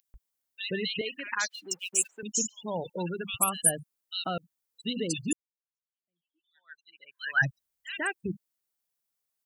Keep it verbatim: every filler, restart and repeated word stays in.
But if they could actually take some control over the process of do they do or do they collect, that could